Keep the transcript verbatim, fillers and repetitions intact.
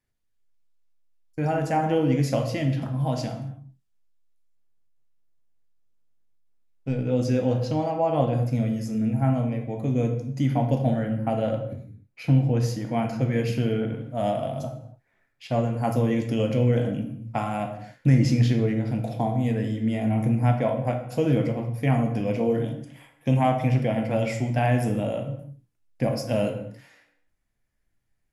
所以他在加州的一个小县城，好像。对对，我觉得我《生活大爆炸》我觉得还挺有意思，能看到美国各个地方不同人他的生活习惯，特别是呃，Sheldon 他作为一个德州人，他内心是有一个很狂野的一面，然后跟他表他喝了酒之后非常的德州人，跟他平时表现出来的书呆子的表呃